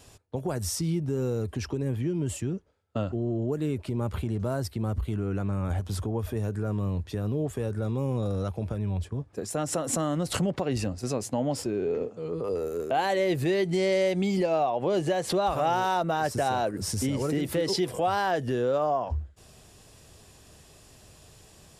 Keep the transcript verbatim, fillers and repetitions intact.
Donc, ouais, Sid, euh, que je connais un vieux monsieur, ah. où, qui m'a appris les bases, qui m'a appris le, la main, parce qu'on fait de la main piano, fait de la main euh, l'accompagnement, tu vois. C'est un, un, un instrument parisien, c'est ça, c'est normalement c'est. Euh... Allez, venez, Milord, vous asseoir ah, à ma table. Ça, il s'est fait si froid dehors.